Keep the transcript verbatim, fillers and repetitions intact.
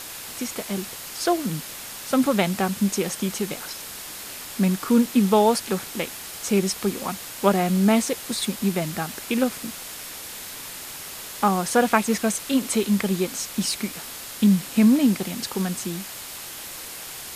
Sidst af alt solen, som får vanddampen til at stige til værs. Men kun i vores luftlag tættest på jorden, hvor der er en masse usynlig vanddamp i luften. Og så er der faktisk også en til ingrediens i skyer. En hemmelig ingrediens, kunne man sige.